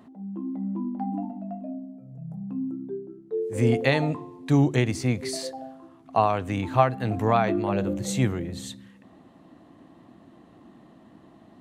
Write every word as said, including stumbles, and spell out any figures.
The M two eighty-six are the hard and bright model of the series.